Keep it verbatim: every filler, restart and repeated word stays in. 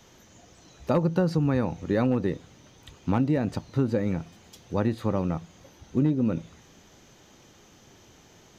Dalgita somayo riangode mandian chakpil jainga wari sorauna unigimin